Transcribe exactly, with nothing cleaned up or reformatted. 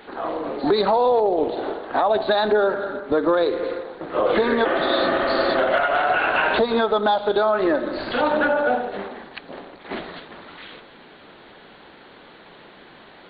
Behold, Alexander the Great, King of Kings, King of the Macedonians.